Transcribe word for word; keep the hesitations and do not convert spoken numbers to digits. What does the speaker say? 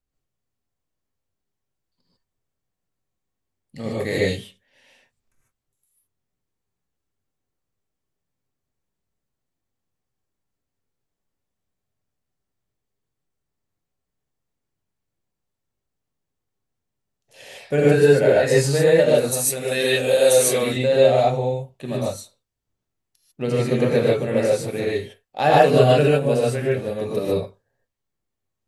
Ok. Pero entonces, espera, eso sería la sensación de la solita de abajo. ¿Qué más? Los que siempre te voy a poner a sonreír. Ah, los demás no vas a sonreír con todo.